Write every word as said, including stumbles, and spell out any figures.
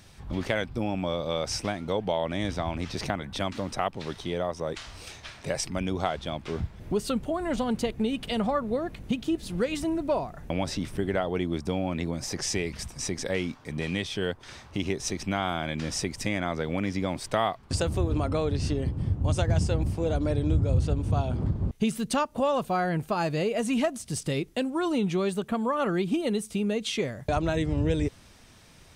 and we kind of threw him a, a slant go ball in the end zone. He just kind of jumped on top of her kid. I was like, that's my new high jumper. With some pointers on technique and hard work, he keeps raising the bar. And once he figured out what he was doing, he went six six, six eight, and then this year he hit six nine and then six ten. I was like, when is he gonna stop? Seven foot was my goal this year. Once I got seven foot, I made a new goal, seven five. He's the top qualifier in five A as he heads to state and really enjoys the camaraderie he and his teammates share. I'm not even really